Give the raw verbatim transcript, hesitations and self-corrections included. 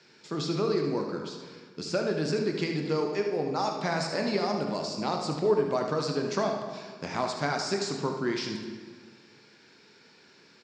For civilian workers, the Senate has indicated, though, it will not pass any omnibus not supported by President Trump. The House passed six appropriations